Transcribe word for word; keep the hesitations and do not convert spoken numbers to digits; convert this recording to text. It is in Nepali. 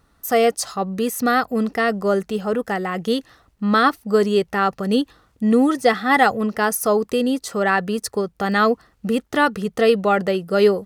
सय छब्बिसमा उनका गल्तीहरूका लागि माफ गरिए तापनि नुरजहाँ र उनका सौतेनी छोराबिचको तनाउ भित्रभित्रै बढ्दै गयो।